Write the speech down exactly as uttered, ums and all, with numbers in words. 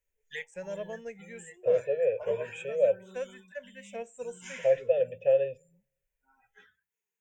Sen arabanla gidiyorsun da. Tabii tabii öyle bir şey var. Şarj edeceğim bir de şarj sırası bekliyor. Kaç tane? Bir tane